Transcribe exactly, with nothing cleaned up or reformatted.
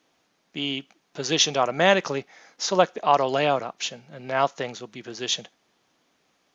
be positioned automatically, select the auto layout option, and now things will be positioned